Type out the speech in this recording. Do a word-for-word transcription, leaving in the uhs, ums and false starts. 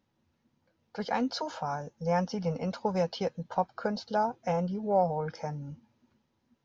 Durch einen Zufall lernt sie den introvertierten Pop-Künstler Andy Warhol kennen.